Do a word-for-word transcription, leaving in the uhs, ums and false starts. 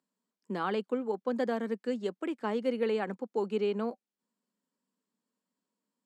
நாளைக்குள் ஒப்பந்ததாரருக்கு எப்படி காய்கறிகளை அனுப்பப் போகிறேனோ?